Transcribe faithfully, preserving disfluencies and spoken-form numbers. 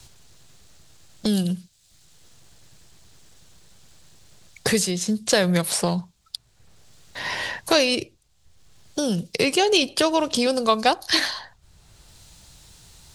응. 그지. 진짜 의미 없어. 그, 이, 응. 의견이 이쪽으로 기우는 건가?